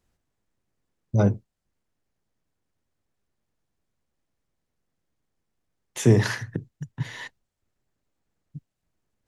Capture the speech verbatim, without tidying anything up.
Dai. Sì.